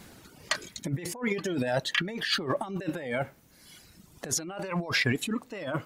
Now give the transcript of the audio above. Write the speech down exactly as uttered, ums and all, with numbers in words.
And before you do that, make sure under there, there's another washer. If you look there,